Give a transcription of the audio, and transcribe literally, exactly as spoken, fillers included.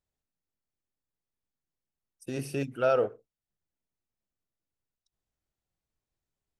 Sí, sí, claro.